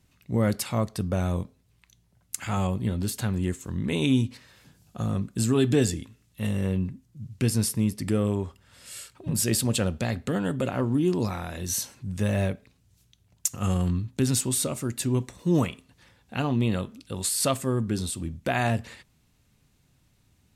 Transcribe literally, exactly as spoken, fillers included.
where I talked about how, you know, this time of the year for me um, is really busy and business needs to go, I wouldn't say so much on a back burner, but I realize that um, business will suffer to a point. I don't mean it'll, it'll suffer, business will be bad.